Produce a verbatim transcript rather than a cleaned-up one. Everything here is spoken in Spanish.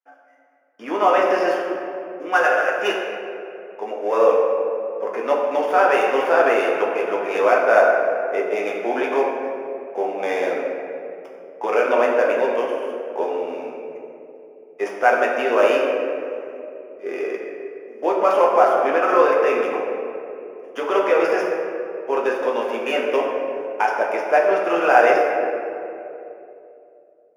Y uno a veces es un, un malagradecido como jugador, porque no, no sabe, no sabe lo que, lo que levanta eh, en el público con eh, correr noventa minutos, con estar metido ahí. Eh, voy paso a paso. Primero lo del técnico. Yo creo que a veces por desconocimiento, hasta que está en nuestros lares,